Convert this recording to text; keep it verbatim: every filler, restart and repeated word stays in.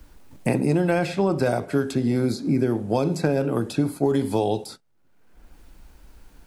an international adapter to use either one ten or two forty volt,